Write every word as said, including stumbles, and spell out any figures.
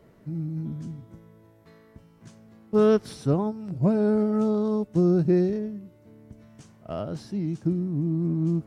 But somewhere up ahead I see cuckoo